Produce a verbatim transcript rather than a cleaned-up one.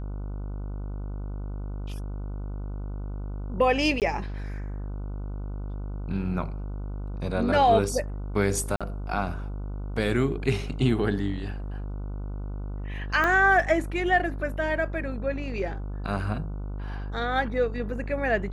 Bolivia. No, era la No, pe- respuesta A, Perú y Bolivia. ah, es que la respuesta era Perú y Bolivia. Ajá. Ah, yo, yo pensé que me la